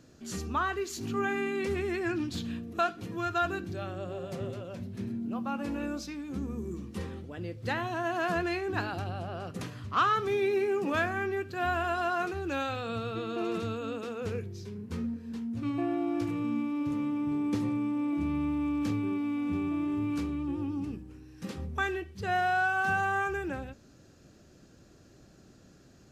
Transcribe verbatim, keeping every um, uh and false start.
It's mighty strange, but without a doubt, nobody knows you when you're down and out. I mean, when you're down and out. Mm, when you're down and out.